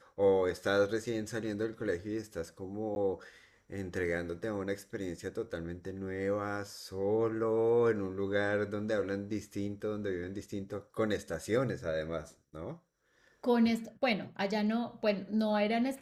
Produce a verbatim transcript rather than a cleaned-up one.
O estás recién saliendo del colegio y estás como entregándote a una experiencia totalmente nueva, solo, en un lugar donde hablan distinto, donde viven distinto, con estaciones además, ¿no? Con esto, bueno, allá no, bueno, no eran